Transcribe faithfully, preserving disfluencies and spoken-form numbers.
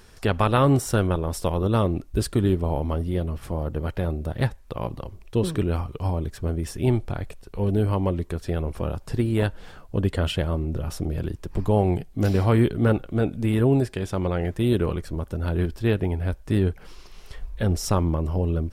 balansen mellan stad och land, det skulle ju vara om man genomförde vartenda ett av dem. Då skulle mm. det ha, ha liksom en viss impact. Och nu har man lyckats genomföra tre, och det kanske är andra som är lite på gång. Men det, har ju, men, men det ironiska i sammanhanget är ju då liksom att den här utredningen hette ju En sammanhållen